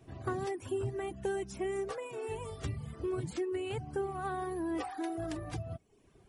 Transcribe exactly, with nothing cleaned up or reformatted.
आधी मैं तुझ में, मुझ में तो आधा।